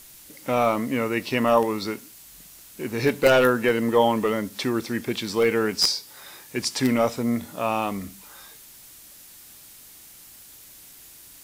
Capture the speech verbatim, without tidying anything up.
Um, you know, they came out, was it, the hit batter, get him going, but then two or three pitches later, it's it's two nothing. Um,